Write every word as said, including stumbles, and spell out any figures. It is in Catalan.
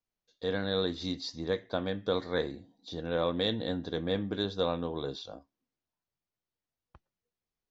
Eren elegits directament pel rei, generalment entre membres de la noblesa.